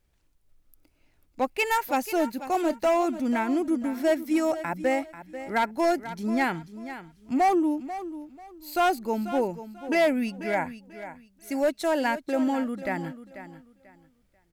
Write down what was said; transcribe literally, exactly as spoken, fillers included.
Burkina Faso dukɔmetɔwo ɖuna nuɖuɖu veviwo abe rago dinyam, mɔlu, sauce gombo kple riz gras si wotsɔ lã kple mɔlu ɖana.